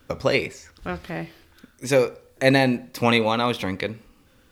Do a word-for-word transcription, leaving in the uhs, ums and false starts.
a place. Okay. So, and then twenty-one, I was drinking.